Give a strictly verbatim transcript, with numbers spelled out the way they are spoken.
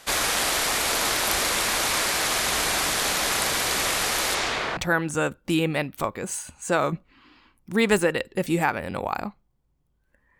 In terms of theme and focus. So revisit it if you haven't in a while.